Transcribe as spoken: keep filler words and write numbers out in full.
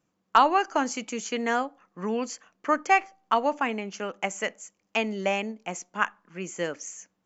Our constitutional rules protect our financial assets and land as part reserves.